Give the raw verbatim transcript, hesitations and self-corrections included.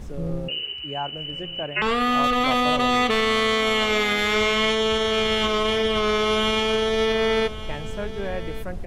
यार में विजिट करें और कैंसर जो है डिफरेंट